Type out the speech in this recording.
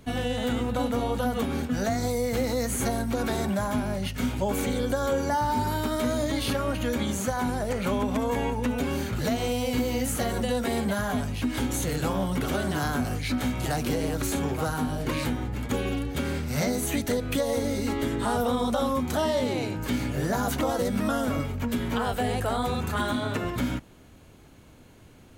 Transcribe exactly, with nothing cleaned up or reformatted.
scènes de ménage, au fil de l'âge, changent de visage. Oh oh, les scènes de ménage, c'est l'engrenage de la guerre sauvage. Essuie tes pieds avant d'entrer, lave-toi les mains avec entrain.